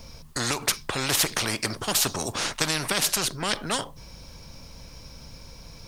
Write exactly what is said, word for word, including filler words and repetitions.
looked politically impossible, then investors might not